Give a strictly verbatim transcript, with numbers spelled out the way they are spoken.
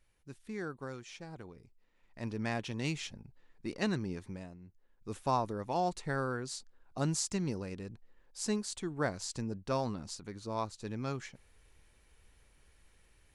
The fear grows shadowy, and imagination, the enemy of men, the father of all terrors, unstimulated, sinks to rest in the dullness of exhausted emotion.